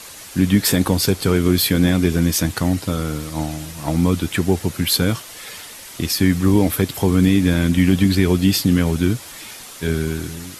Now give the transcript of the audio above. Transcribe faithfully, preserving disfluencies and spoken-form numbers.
Le Duc, c'est un concept révolutionnaire des années cinquante euh, en, en mode turbopropulseur. Et ce hublot, en fait, provenait d'un, du Leduc zéro dix numéro deux, euh,